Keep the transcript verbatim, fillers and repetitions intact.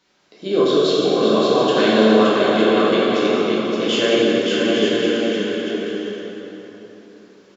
He also spoke about how China wants ideal market okay okay can share it with China China China China China China